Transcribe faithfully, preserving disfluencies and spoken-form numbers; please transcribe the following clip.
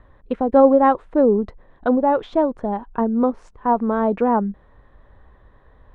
If I go without food and without shelter, I must have my dram.